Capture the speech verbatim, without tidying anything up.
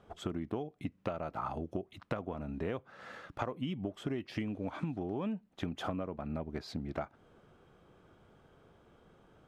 목소리도 잇따라 나오고 있다고 하는데요. 바로 이 목소리의 주인공 한 분 지금 전화로 만나보겠습니다.